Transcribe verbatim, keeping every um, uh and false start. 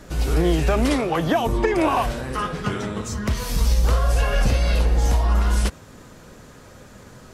你的命我要定了。